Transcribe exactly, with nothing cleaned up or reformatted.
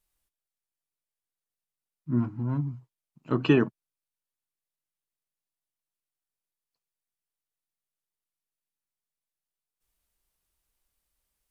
Mhm. Ok,